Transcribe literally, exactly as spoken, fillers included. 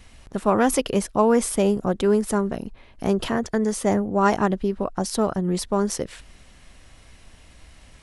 The thoracic is always saying or doing something and can't understand why other people are so unresponsive.